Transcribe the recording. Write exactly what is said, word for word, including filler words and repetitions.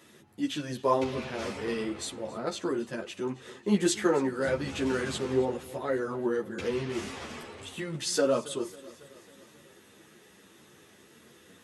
Each of these bombs would have a small asteroid attached to them, and you just turn on your gravity generators when you want to fire wherever you're aiming. Huge setups with